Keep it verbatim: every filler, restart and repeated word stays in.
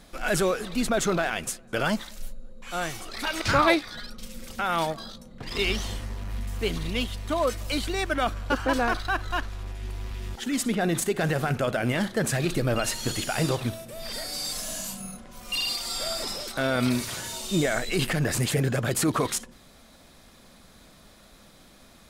Also, diesmal schon bei eins. Bereit? Eins. Sorry. Au. Ich bin nicht tot. Ich lebe noch. Schließ mich an den Stick an der Wand dort an, ja? Dann zeige ich dir mal was. Wird dich beeindrucken. Ähm, ja, ich kann das nicht, wenn du dabei zuguckst.